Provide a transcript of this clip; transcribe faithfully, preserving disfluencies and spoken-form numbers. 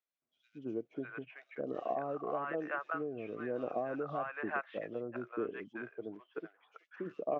Düzelir çünkü yani ailelerden düşünemiyorum. Yani aile her şeydir. Ben öncelikle bunu söylemek isterim. Çünkü